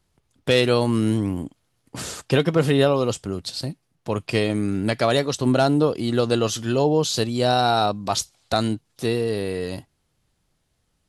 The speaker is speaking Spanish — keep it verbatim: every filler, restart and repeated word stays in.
Pero mm, uf, creo que preferiría lo de los peluches, ¿eh? Porque mm, me acabaría acostumbrando y lo de los globos sería bastante...